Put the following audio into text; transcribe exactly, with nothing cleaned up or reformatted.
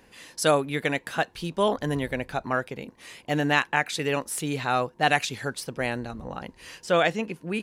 So you're going to cut people and then you're going to cut marketing. And then that actually, they don't see how that actually hurts the brand down the line. So I think if we